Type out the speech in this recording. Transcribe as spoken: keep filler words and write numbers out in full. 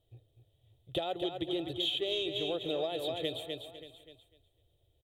God would begin to change and work in their lives and transform.